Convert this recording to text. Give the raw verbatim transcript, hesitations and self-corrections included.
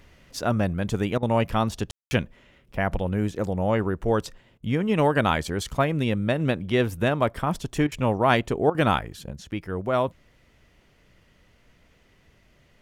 amendment to the Illinois Constitution. Capital News Illinois reports union organizers claim the amendment gives them a constitutional right to organize, and Speaker Welch